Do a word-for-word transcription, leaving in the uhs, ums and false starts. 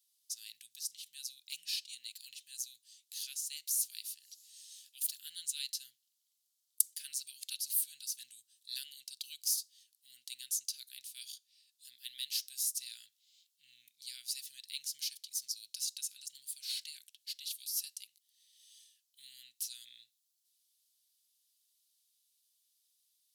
sein. Du bist nicht mehr so engstirnig, auch nicht mehr so krass selbstzweifelnd. Auf der anderen Seite kann es aber auch dazu führen, dass wenn du lange unterdrückst und den ganzen Tag einfach ähm, ein Mensch bist, der mh, ja sehr viel mit Ängsten beschäftigt ist und so, dass sich das alles nochmal verstärkt. Stichwort Setting. Und ähm,